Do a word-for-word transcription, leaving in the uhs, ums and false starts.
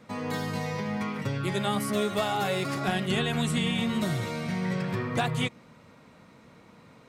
И гнал свой байк, а не лимузин. Таких